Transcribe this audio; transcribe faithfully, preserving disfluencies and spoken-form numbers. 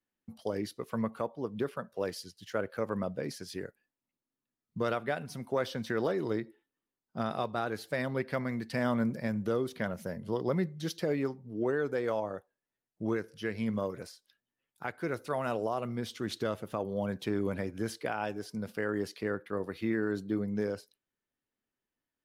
place, but from a couple of different places to try to cover my bases here. But I've gotten some questions here lately uh, about his family coming to town and, and those kind of things. Look, let me just tell you where they are with Jaheim Oatis. I could have thrown out a lot of mystery stuff if I wanted to. And hey, this guy, this nefarious character over here is doing this.